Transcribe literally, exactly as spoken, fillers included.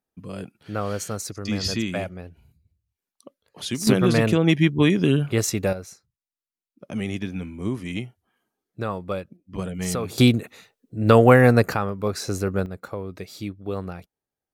but no, that's not Superman. D C. That's Batman. Superman, Superman doesn't kill any people either. Yes, he does. I mean, he did in the movie. No, but but I mean, so he nowhere in the comic books has there been the code that he will not